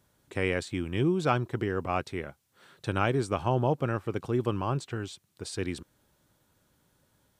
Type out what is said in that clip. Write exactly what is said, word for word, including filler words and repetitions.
K S U News, I'm Kabir Bhatia. Tonight is the home opener for the Cleveland Monsters. The city's